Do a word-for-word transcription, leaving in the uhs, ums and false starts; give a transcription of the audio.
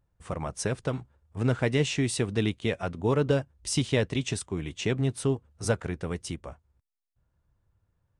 фармацевтом в находящуюся вдалеке от города психиатрическую лечебницу закрытого типа.